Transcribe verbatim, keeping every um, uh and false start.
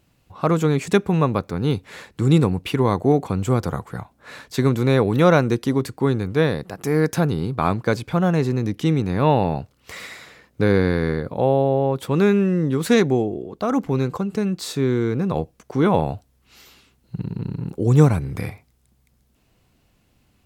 하루 종일 휴대폰만 봤더니 눈이 너무 피로하고 건조하더라고요. 지금 눈에 온열안대 끼고 듣고 있는데 따뜻하니 마음까지 편안해지는 느낌이네요. 네, 어, 저는 요새 뭐 따로 보는 컨텐츠는 없고요. 음, 온열안대.